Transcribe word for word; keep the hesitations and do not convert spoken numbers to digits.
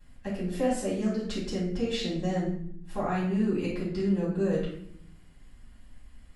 I confess I yielded to temptation then, for I knew it could do no good.